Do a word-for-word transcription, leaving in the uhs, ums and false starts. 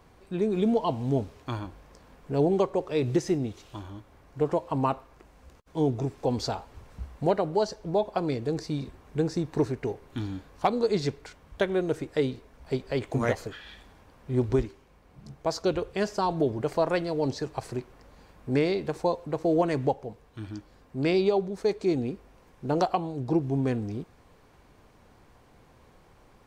li li mu am moom. ne war nga toog ay décennies. dootoo amaat un groupe comme ça moo tax boo boo ko amee da nga siy da nga siy profité. xam nga Égypte tegle na fi ay ay ay coupe d'Afrique yu bëri parce que de instant boobu dafa ràññee woon sur Afrique mais dafa dafa wone boppam. mais yow bu fekkee ni da nga am groupe bu mel nii.